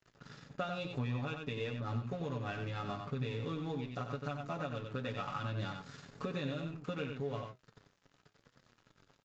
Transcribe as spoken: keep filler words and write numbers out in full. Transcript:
땅이 고요할 때에 만풍으로 말미암아 그대의 의목이 따뜻한 까닭을 그대가 아느냐. 그대는 그를 도와